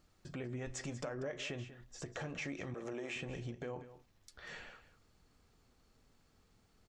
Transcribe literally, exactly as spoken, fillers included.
Bolivia to give direction to the country and revolution that he built.